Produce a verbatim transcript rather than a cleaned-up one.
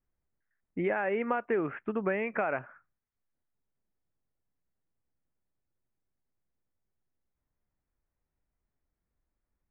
E aí, Matheus, tudo bem, cara?